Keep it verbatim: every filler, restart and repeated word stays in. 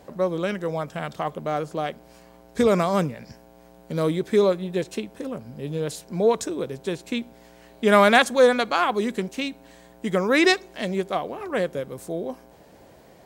Brother Lineker one time talked about it's like peeling an onion. You know, you peel it, you just keep peeling. There's more to it. It's just keep, you know, and that's where in the Bible you can keep, you can read it, and you thought, well, I read that before.